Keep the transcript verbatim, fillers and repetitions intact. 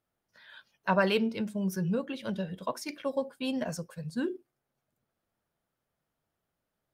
Aber Lebendimpfungen sind möglich unter Hydroxychloroquin, also Quensyl.